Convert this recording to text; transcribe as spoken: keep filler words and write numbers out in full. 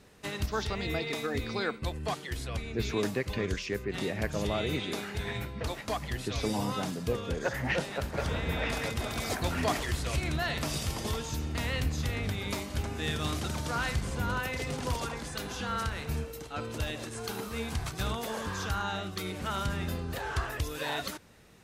First, let me make it very clear. Go fuck yourself. If this were a dictatorship, it'd be a heck of a lot easier. Go fuck yourself. Just so long as I'm the dictator. Go fuck yourself. Bush and Cheney live on the bright side in morning sunshine. Our pledge is to leave no child behind.